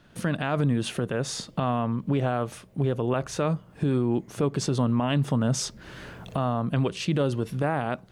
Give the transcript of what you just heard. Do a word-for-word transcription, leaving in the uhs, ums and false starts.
different avenues for this. Um, we have we have Alexa, who focuses on mindfulness, um, and what she does with that